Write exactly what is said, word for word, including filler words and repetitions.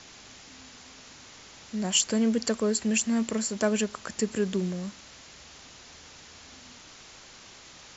на что нибудь такое смешное просто так же как и ты придумала